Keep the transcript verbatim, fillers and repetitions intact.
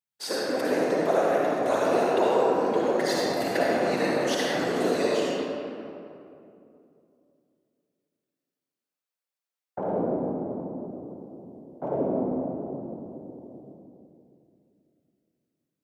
ser diferente para recordarle a todo el mundo lo que significa vivir en los caminos de Dios.